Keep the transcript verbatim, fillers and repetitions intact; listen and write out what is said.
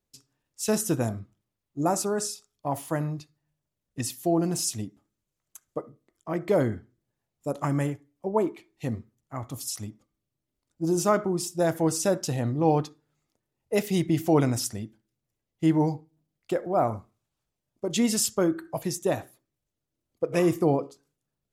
says to them, Lazarus, our friend, is fallen asleep, but I go that I may awake him out of sleep. The disciples therefore said to him, Lord, if he be fallen asleep, he will get well. But Jesus spoke of his death. But they thought